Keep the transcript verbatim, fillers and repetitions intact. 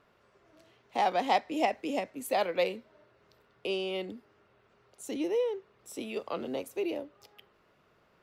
Have a happy, happy, happy Saturday. And see you then. See you on the next video.